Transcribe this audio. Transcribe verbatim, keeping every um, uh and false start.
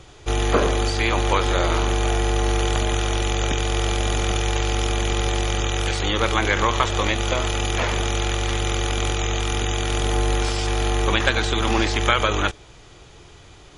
Sì, un po' già. El señor Berlanga Rojas comenta comenta que el seguro municipal va de una